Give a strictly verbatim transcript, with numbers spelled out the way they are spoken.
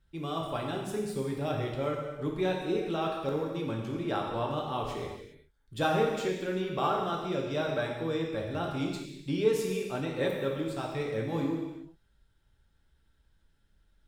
માં ફાઇનાન્સિંગ સુવિધા હેઠળ રૂપિયા એક લાખ કરોડની મંજૂરી આપવામાં આવશે. જાહેર ક્ષેત્રની બારમાંથી અગિયાર બેંકોએ પહેલાથી જ ડીએસી અને એફડબલ્યુ સાથે એમઓયુ